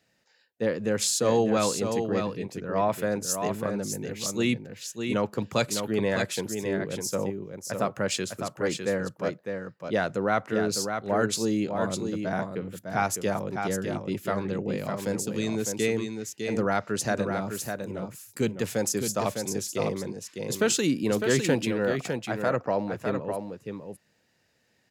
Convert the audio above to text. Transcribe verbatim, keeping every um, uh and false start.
They're they're so they're, well, they're integrated so well into their offense. They run them in their sleep. In their sleep. You know, complex you know, screen complex actions screen too. And so, too. And so I thought Precious I was thought great Precious there. Was but, great there. But yeah, the Raptors, yeah, the Raptors largely, largely on the back on of the back Pascal and Pascal Gary, and they found Gary, their way found offensively, their way in, this offensively in this game. And the Raptors had the enough, Raptors had enough good defensive stops in this game. And especially, you know, Gary Trent Junior I've had a problem with him.